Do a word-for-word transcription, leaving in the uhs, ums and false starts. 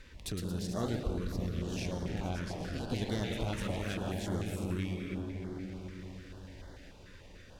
to this other cool thing you were showing me how. Because again, the platform gives you a free